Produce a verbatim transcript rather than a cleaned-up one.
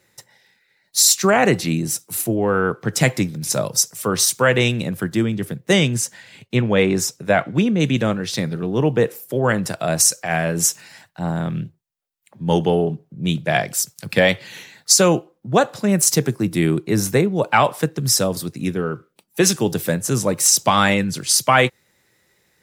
strategies for protecting themselves, for spreading and for doing different things in ways that we maybe don't understand. They're a little bit foreign to us as um, mobile meat bags, okay? So what plants typically do is they will outfit themselves with either physical defenses like spines or spikes,